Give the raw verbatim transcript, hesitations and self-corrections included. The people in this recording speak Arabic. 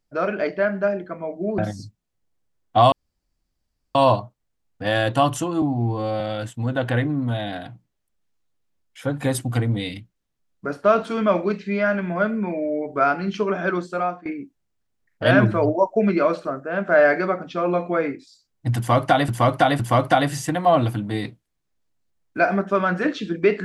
دار الايتام ده اللي كان موجود. اه اه آه، طه دسوقي واسمه ايه ده كريم، آه، مش فاكر كان اسمه كريم ايه. بس طه دسوقي موجود فيه يعني مهم، وبقى عاملين شغل حلو الصراحه فيه. حلو. فاهم؟ فهو كوميدي اصلا، فاهم؟ فهيعجبك ان شاء الله كويس. انت اتفرجت عليه اتفرجت عليه اتفرجت عليه في السينما ولا في البيت؟ لا، ما تف- ما نزلش في البيت.